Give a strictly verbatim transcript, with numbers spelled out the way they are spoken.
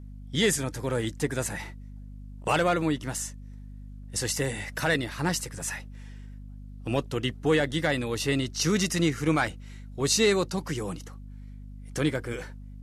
イエスのところへ行ってください。我々も行きます。そして彼に話してください。もっと律法や議会の教えに忠実に振る舞い、教えを説くようにと。とにかく